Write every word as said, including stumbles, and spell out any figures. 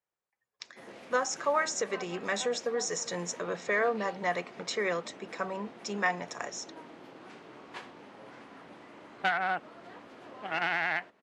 Thus coercivity measures the resistance of a ferromagnetic material to becoming demagnetized.